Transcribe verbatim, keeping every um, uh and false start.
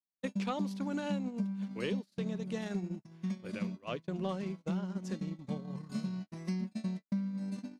it comes to an end, we'll sing it again. They don't write them like that anymore.